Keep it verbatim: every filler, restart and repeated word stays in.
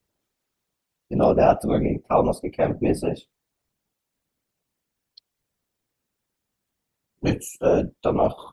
Genau, der hat sogar gegen Taunus gekämpft, mäßig. Jetzt äh, danach